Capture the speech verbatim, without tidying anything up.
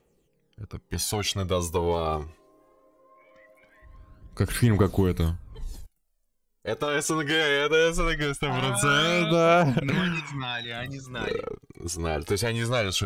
Это песочный даст два. Как фильм какой-то. Это СНГ, это СНГ сто процентов. Ну, они знали, они знали. Знали, то есть они знали, что